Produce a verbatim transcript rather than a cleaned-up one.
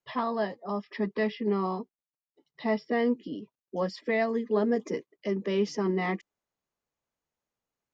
palette of traditional Pysanky was fairly limited and based on natural